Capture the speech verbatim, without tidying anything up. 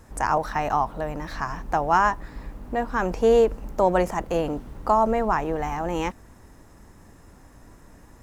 จะเอาใครออกเลยนะคะแต่ว่าด้วยความที่ตัวบริษัทเองก็ไม่ไหวอยู่แล้วอะไรเงี้ย